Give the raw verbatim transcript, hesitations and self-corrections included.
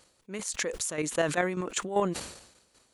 Miss Tripp says they're very much worn.